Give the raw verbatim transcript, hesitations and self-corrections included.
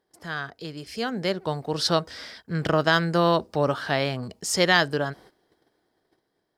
Esta edición del concurso Rodando por Jaén será durante